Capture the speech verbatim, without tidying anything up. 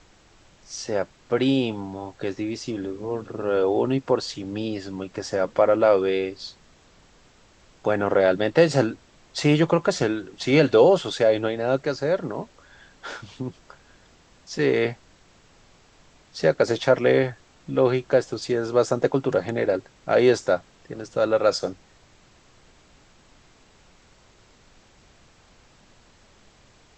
sea primo, que es divisible por uno y por sí mismo y que sea para la vez. Bueno, realmente es el... Sí, yo creo que es el... Sí, el dos, o sea, ahí no hay nada que hacer, ¿no? Sí, sí, acá es echarle lógica, esto sí es bastante cultura general. Ahí está, tienes toda la razón.